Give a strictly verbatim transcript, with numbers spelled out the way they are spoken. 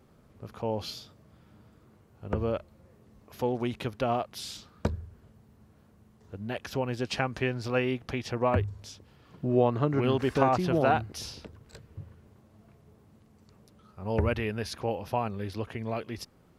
Of course, another full week of darts. The next one is a Champions League. Peter Wright one hundred will be part of that. And already in this quarter-final, he's looking likely to...